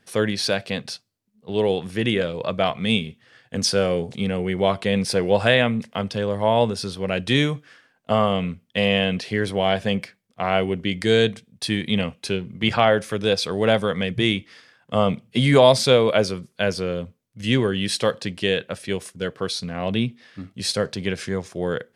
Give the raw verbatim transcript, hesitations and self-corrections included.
thirty second little video about me. And so, you know, we walk in and say, well, hey, I'm, I'm Taylor Hall. This is what I do. Um, and here's why I think I would be good to, you know, to be hired for this or whatever it may be. Um, you also, as a, as a viewer, you start to get a feel for their personality. Mm. You start to get a feel for